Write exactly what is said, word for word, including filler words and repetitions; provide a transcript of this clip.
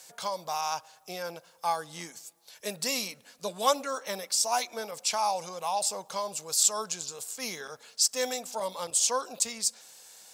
come by in our youth. Indeed, the wonder and excitement of childhood also comes with surges of fear stemming from uncertainties